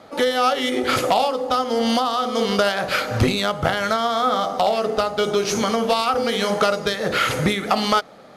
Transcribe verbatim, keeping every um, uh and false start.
के आई औरतां नूं मान हुंदा है धियां भैणां औरतां ते दुश्मन वार नहीं करदे भी अम्मा